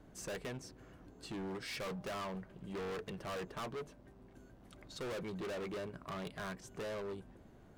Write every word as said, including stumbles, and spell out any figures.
seconds to shut down your entire tablet. So let me do that again. I accidentally